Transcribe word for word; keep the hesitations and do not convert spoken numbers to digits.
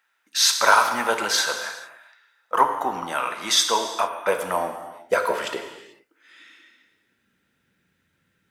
správně vedle sebe. Ruku měl jistou a pevnou, jako vždy.